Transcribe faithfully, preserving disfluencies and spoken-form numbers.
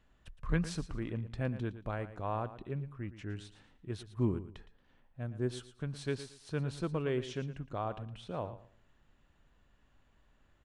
principally intended by God in creatures, is good, and this consists in assimilation to God himself.